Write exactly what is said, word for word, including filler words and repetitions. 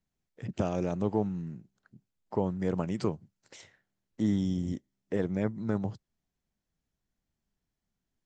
Estaba hablando con, con mi hermanito y él me, me mostró